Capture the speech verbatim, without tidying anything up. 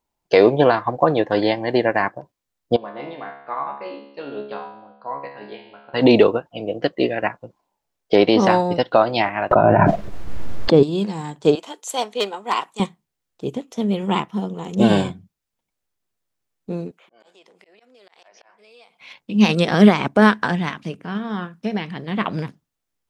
Kiểu như là, hông có nhiều thời gian để đi ra rạp á. Nhưng mà nếu như mà có cái cái lựa chọn mà có cái thời gian mà có thể đi được á, em vẫn thích đi ra rạp hơn. Chị thì sao? Chị Ồ. thích coi ở nhà hay là coi ở rạp? Chị là chị thích xem phim ở rạp nha, chị thích xem phim ở rạp hơn là ở nhà. Ừm. Ừm, tại vì, kiểu, giống như là, em chẳng hạn như ở rạp á, ở rạp thì có cái màn hình nó rộng nè.